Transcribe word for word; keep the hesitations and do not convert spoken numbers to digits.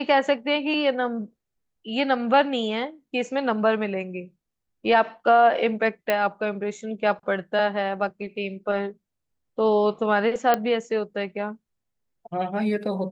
कह सकते हैं कि ये नम ये नंबर नहीं है कि इसमें नंबर मिलेंगे। ये आपका इम्पेक्ट है, आपका इम्प्रेशन क्या पड़ता है बाकी टीम पर। तो तुम्हारे साथ भी ऐसे होता है क्या? हाँ हाँ, ये तो